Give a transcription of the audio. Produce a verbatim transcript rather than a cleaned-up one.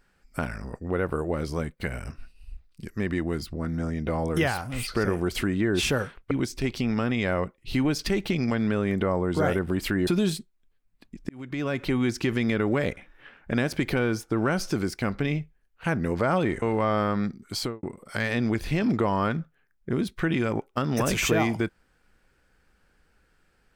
I don't know, whatever it was, like uh, maybe it was one million dollars yeah, spread over three years. Sure. He was taking money out. He was taking one million dollars right. out every three years. So there's, it would be like he was giving it away. And that's because the rest of his company had no value. So, um, so and with him gone, it was pretty unlikely that